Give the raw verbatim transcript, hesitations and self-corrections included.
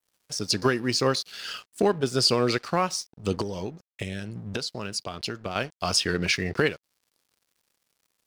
So it's a great resource for business owners across the globe. And this one is sponsored by us here at Michigan Creative.